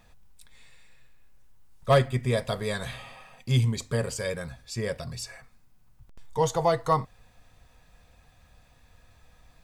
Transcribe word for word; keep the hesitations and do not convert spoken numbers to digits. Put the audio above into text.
kaikki tietävien ihmisperseiden sietämiseen. Koska vaikka